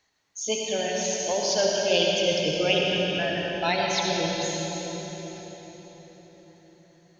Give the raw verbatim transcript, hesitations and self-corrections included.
Sicarus also created a great number of bas-reliefs.